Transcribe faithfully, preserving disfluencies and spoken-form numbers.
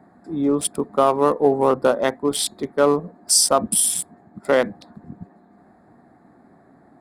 used to cover over the acoustical substrate.